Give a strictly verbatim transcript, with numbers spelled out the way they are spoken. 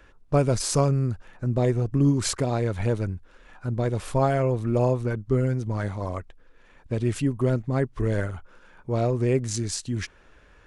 by the sun and by the blue sky of heaven, and by the fire of love that burns my heart, that if you grant my prayer, while they exist, you